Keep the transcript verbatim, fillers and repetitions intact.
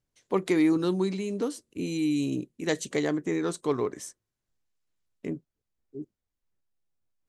porque vi unos muy lindos y, y la chica ya me tiene los colores. En-